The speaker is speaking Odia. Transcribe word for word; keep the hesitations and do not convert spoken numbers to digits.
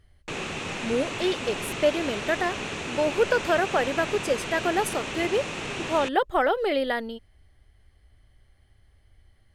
ମୁଁ ଏଇ ଏକ୍ସପେରିମେଣ୍ଟଟା ବହୁତ ଥର କରିବାକୁ ଚେଷ୍ଟା କଲା ସତ୍ତ୍ୱେ ବି ଭଲ ଫଳ ମିଳିଲାନି ।